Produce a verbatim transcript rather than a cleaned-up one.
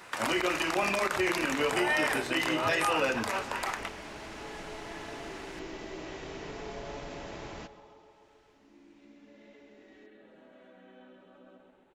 And we're going to do one more tune and we'll meet at the C D table and